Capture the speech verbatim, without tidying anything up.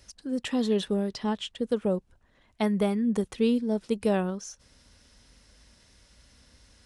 So the treasures were attached to the rope, and then the three lovely girls